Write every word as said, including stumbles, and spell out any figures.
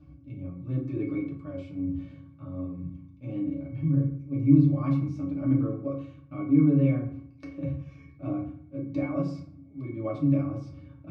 you know, lived through the Great Depression. Um, and I remember when he was watching something, I remember what, I'd be over there, uh, Dallas, we'd be watching Dallas,